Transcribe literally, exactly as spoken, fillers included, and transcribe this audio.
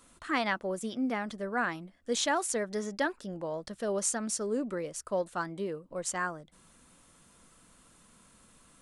Pineapple was eaten down to the rind. The shell served as a dunking bowl to fill with some salubrious cold fondue or salad.